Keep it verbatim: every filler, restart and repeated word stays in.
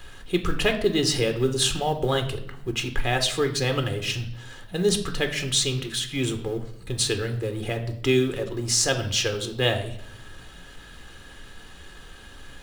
He protected his head with a small blanket, which he passed for examination, and this protection seemed excusable, considering that he had to do at least seven shows a day.